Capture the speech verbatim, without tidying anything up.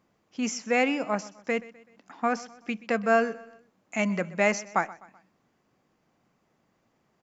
He's very hospi- hospitable, and the best part,